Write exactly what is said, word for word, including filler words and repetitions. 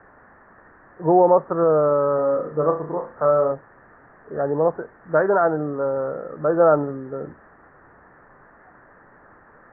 جوه مصر آه، جربت تروح آه، يعني مناطق بعيدا عن ال- بعيدا عن ال-